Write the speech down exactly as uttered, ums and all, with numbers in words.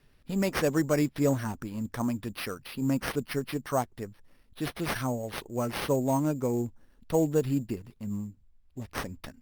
He makes everybody feel happy in coming to church. He makes the church attractive, just as Howells was so long ago told that he did in Lexington.